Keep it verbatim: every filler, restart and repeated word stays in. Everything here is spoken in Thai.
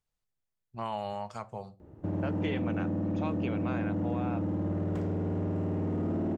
อ๋อครับผมแล้วเกมมันอ่ะผมชอบเกมมันมากนะเพราะว่า